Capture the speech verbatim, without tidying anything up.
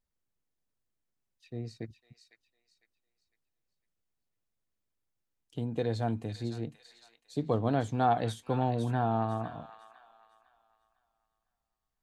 Sí, sí. Qué interesante, sí, sí. Sí, pues bueno, es una, es como una,